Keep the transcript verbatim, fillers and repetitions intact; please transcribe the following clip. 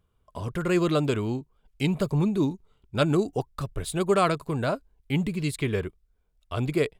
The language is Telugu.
ఆటో డ్రైవర్లందరూ ఇంతకు ముందు నన్ను ఒక్క ప్రశ్న కూడా అడగకుండా ఇంటికి తీసుకెళ్లారు, అందుకే!